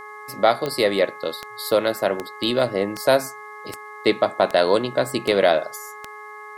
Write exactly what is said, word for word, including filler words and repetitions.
bajos y abiertos, zonas arbustivas densas, estepas patagónicas y quebradas.